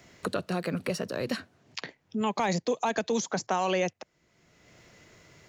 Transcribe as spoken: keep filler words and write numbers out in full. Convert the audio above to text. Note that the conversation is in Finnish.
kun te olette hakenut kesätöitä? No kai se tu- aika tuskasta oli, että